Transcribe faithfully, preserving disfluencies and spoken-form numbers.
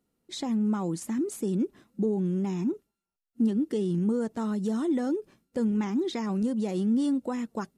sang màu xám xỉn, buồn nản. Những kỳ mưa to gió lớn, từng mảng rào như vậy nghiêng qua quặt